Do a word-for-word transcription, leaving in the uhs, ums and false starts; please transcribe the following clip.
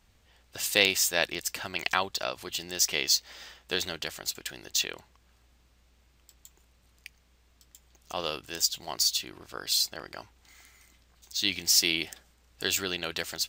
the face that it's coming out of, which in this case, there's no difference between the two. Although this wants to reverse. There we go. So you can see there's really no difference